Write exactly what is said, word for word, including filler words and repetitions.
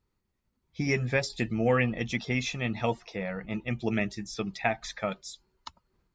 He invested more in education and health care and implemented some tax cuts.